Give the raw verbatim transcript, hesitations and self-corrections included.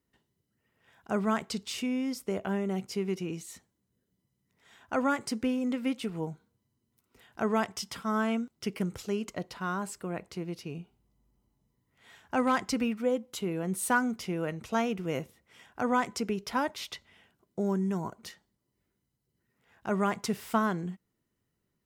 a right to choose their own activities, a right to be individual, a right to time to complete a task or activity, a right to be read to and sung to and played with, a right to be touched or not, a right to fun,